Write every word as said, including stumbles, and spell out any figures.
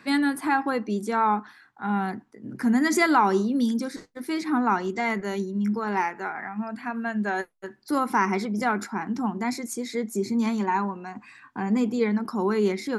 这边的菜会比较，呃，可能那些老移民就是非常老一代的移民过来的，然后他们的做法还是比较传统，但是其实几十年以来，我们呃内地人的口味也是有